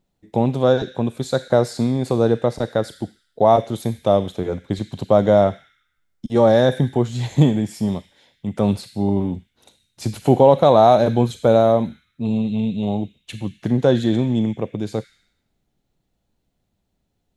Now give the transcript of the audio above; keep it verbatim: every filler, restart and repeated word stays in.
Quando vai, quando eu fui sacar assim, só daria pra sacar, tipo, quatro centavos, tá ligado? Porque, tipo, tu paga I O F, imposto de renda em cima. Então, tipo, se tu for colocar lá, é bom tu esperar um, um, um, tipo, trinta dias no mínimo pra poder sacar.